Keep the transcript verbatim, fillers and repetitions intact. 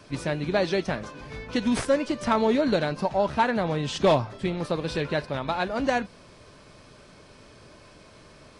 نویسندگی و اجرای طنز که دوستانی که تمایل دارن تا آخر نمایشگاه توی این مسابقه شرکت کنن و الان در